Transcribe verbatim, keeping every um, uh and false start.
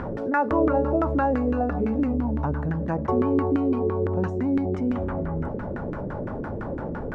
Na gola gof na lila vilimo. Akanka T V, Pasiti.